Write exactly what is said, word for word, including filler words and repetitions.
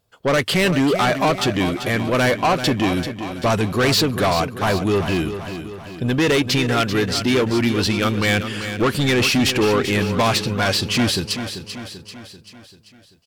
What I can do, I ought to do, and what I ought to do, by the grace of God, I will do. In the mid eighteen hundreds, D L Moody was a young man working at a shoe store in Boston, Massachusetts.